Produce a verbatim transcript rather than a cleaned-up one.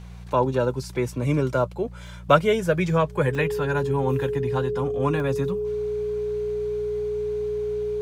पाओगे, ज़्यादा कुछ स्पेस नहीं मिलता आपको। बाकी यही अभी जो है आपको हेडलाइट्स वगैरह जो है ऑन करके दिखा देता हूँ। ऑन है वैसे तो,